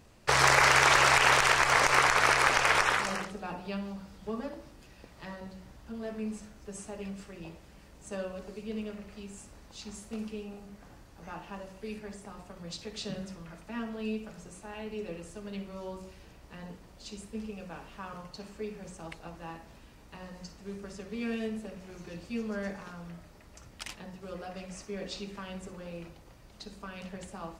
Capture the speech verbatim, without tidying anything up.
It's about a young woman, and Penglen means the setting free. So at the beginning of the piece, she's thinking about how to free herself from restrictions, from her family, from society. There are just so many rules, and she's thinking about how to free herself of that. And through perseverance and through good humor um, and through a loving spirit, she finds a way to find herself